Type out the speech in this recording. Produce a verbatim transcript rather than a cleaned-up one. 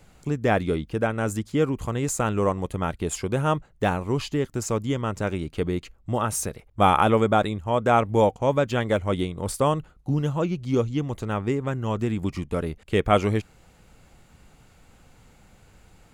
دریایی که در نزدیکی رودخانه سن لوران متمرکز شده هم در رشد اقتصادی منطقه کبک مؤثره و علاوه بر اینها در باغ‌ها و جنگل‌های این استان گونه‌های گیاهی متنوع و نادری وجود داره که پژوهش